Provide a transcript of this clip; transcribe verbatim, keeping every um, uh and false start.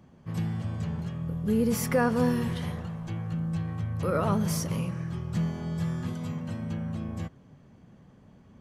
We discovered we're all the same.